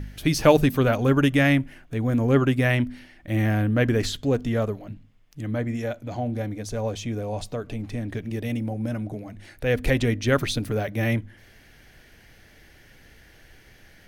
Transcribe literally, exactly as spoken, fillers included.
he's healthy for that Liberty game. They win the Liberty game, and maybe they split the other one. You know, maybe the the home game against L S U, they lost thirteen ten, couldn't get any momentum going. They have K J Jefferson for that game.